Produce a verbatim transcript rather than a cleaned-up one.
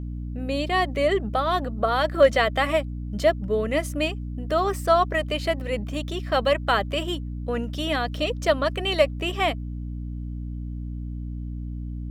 मेरा दिल बाग बाग हो जाता है जब बोनस में दो सौ प्रतिशत वृद्धि की खबर पाते ही उनकी आँखें चमकने लगती हैं।